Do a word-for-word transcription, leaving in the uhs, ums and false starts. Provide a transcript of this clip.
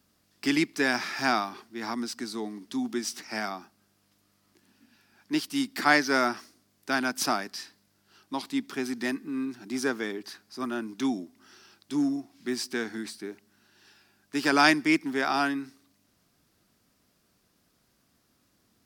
Geliebter Herr, wir haben es gesungen, du bist Herr. Nicht die Kaiser deiner Zeit, noch die Präsidenten dieser Welt, sondern du. Du bist der Höchste. Dich allein beten wir an.